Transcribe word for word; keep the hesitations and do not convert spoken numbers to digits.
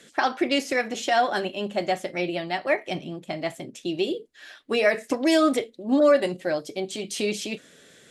proud producer of the show on the Incandescent Radio Network and Incandescent T V. We are thrilled, more than thrilled, to introduce you